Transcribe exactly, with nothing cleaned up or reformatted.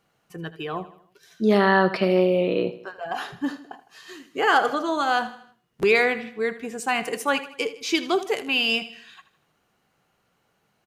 and the peel. Yeah, okay. But, uh, yeah, a little uh, weird, weird piece of science. It's like, it, she looked at me